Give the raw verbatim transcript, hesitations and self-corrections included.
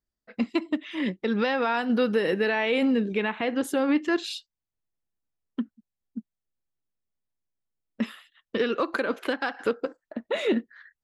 الباب عنده د- دراعين الجناحات بس ما بيطيرش. الأكرة بتاعته.